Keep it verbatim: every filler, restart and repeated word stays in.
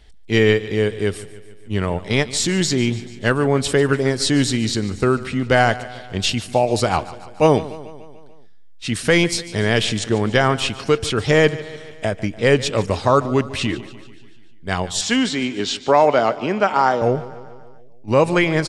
If, you know, Aunt Susie, everyone's favorite Aunt Susie's in the third pew back, and she falls out. Boom. She faints, and as she's going down, she clips her head at the edge of the hardwood pew. Now, Susie is sprawled out in the aisle. Lovely Aunt